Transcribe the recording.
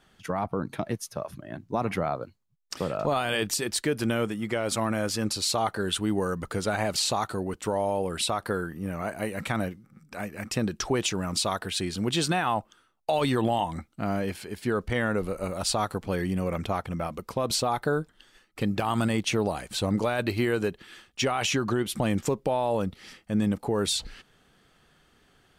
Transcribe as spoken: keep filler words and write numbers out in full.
dropper, and it's tough, man. A lot of driving. But, uh, well, it's it's good to know that you guys aren't as into soccer as we were, because I have soccer withdrawal or soccer. You know, I, I kind of I, I tend to twitch around soccer season, which is now all year long. Uh, if if you're a parent of a, a soccer player, you know what I'm talking about. But club soccer can dominate your life. So I'm glad to hear that, Josh, your group's playing football, and and then of course